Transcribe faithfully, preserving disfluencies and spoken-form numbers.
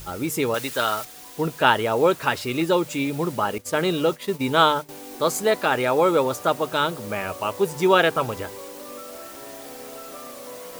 हांवी सेवा दितां, पूण कार्यावळ खाशेली जावची म्हूण बारीकसाणेन लक्ष दिना तसल्या कार्यावळ वेवस्थापकांक मेळपाकूच जिवार येता म्हज्या.